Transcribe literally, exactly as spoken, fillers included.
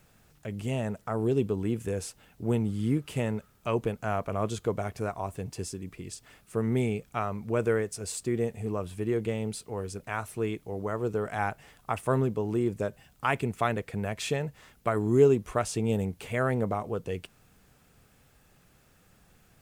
again, I really believe this, when you can open up, and I'll just go back to that authenticity piece. For me, um, whether it's a student who loves video games or is an athlete or wherever they're at, I firmly believe that I can find a connection by really pressing in and caring about what they